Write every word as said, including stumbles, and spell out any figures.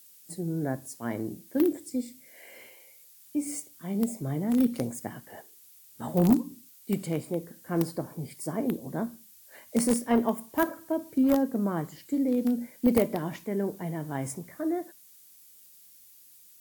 neunzehnhundertzweiundfünfzig ist eines meiner Lieblingswerke. Warum? Die Technik kann es doch nicht sein, oder? Es ist ein auf Packpapier gemaltes Stillleben mit der Darstellung einer weißen Kanne